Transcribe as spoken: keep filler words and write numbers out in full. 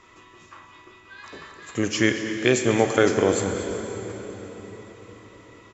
включи песню мокрые кросы